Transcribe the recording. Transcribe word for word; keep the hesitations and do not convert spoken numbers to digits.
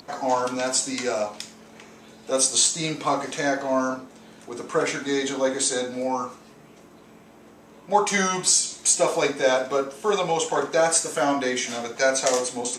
arm. That's the uh, that's the steam puck attack arm with a pressure gauge. Like I said, more more tubes, stuff like that. But for the most part, that's the foundation of it. That's how it's most